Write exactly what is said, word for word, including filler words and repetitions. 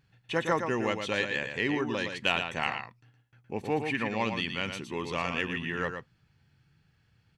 check out their website at hayward lakes dot com. Well, folks, you know, one of the events that goes on every year up